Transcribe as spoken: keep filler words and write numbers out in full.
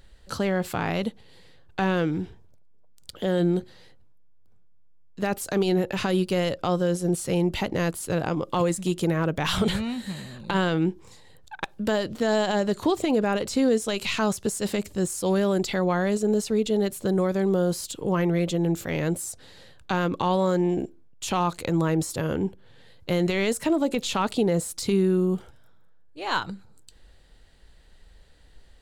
clarified. Um, and that's, I mean, how you get all those insane pet nets that I'm always geeking out about. Mm-hmm. um, but the uh, the cool thing about it too is like how specific the soil and terroir is in this region. It's the northernmost wine region in France, um, all on chalk and limestone, and there is kind of like a chalkiness to, yeah.